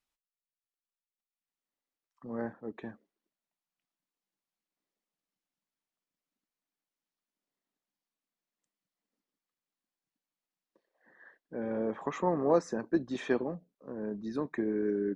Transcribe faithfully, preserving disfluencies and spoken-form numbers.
Ouais, ok. Euh, franchement, moi, c'est un peu différent. Euh, disons que